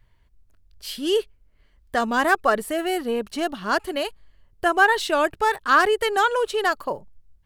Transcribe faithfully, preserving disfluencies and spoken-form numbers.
છી! તમારા પરસેવે રેબઝેબ હાથને તમારા શર્ટ પર આ રીતે ન લૂછી નાંખો.